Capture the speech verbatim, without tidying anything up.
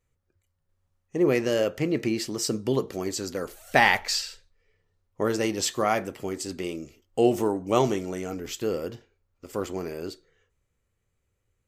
Anyway, the opinion piece lists some bullet points as their facts, or as they describe the points as being overwhelmingly understood. The first one is,